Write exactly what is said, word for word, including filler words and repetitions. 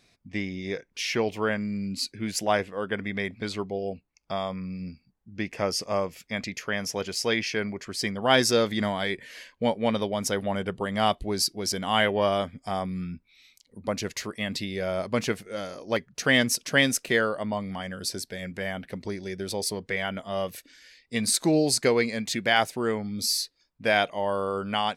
the children whose lives are going to be made miserable um, because of anti-trans legislation, which we're seeing the rise of. You know, I one of the ones I wanted to bring up was was in Iowa. Um, a bunch of tr- anti, uh, a bunch of uh, like trans trans care among minors has been banned completely. There's also a ban of in schools going into bathrooms that are not